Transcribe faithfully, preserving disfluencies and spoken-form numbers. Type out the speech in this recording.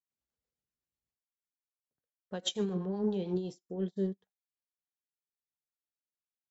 Почему молния не используют?